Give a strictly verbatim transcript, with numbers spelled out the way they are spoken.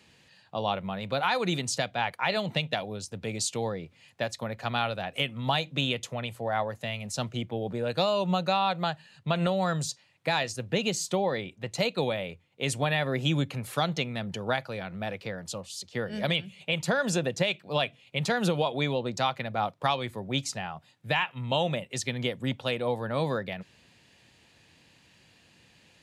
a lot of money. But I would even step back. I don't think that was the biggest story that's going to come out of that. It might be a twenty-four hour thing, and some people will be like, oh my God, my my norms. Guys, the biggest story, the takeaway, is whenever he was confronting them directly on Medicare and Social Security. Mm-hmm. I mean, in terms of the take, like, in terms of what we will be talking about probably for weeks now, that moment is going to get replayed over and over again.